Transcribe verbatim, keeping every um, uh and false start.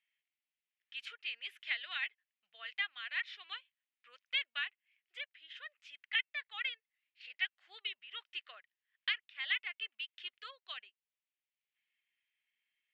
কিছু টেনিস খেলোয়াড় বলটা মারার সময় প্রত্যেকবার যে ভীষণ চিৎকারটা করেন সেটা খুবই বিরক্তিকর আর খেলাটাকে বিক্ষিপ্তও করে।